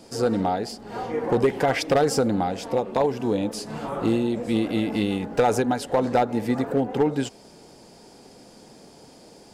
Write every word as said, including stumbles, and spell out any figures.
esses animais, poder castrar esses animais, tratar os doentes e, e, e, e trazer mais qualidade de vida e controle de